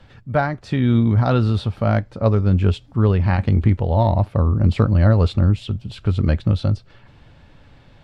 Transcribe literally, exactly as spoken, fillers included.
back to how does this affect, other than just really hacking people off, or and certainly our listeners, just because it makes no sense.